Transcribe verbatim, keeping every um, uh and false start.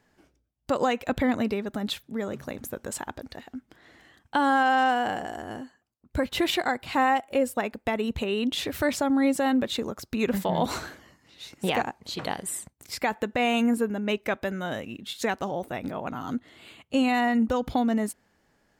But, like, apparently David Lynch really claims that this happened to him. Uh, Patricia Arquette is like Betty Page for some reason, but she looks beautiful. Mm-hmm. she's yeah, got, she does. She's got the bangs and the makeup and the... She's got the whole thing going on. And Bill Pullman is